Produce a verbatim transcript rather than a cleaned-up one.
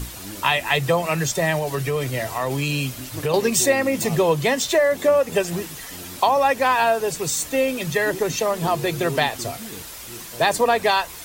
I, I don't understand what we're doing here. Are we building Sammy to go against Jericho? Because we, all I got out of this was Sting and Jericho showing how big their bats are. That's what I got.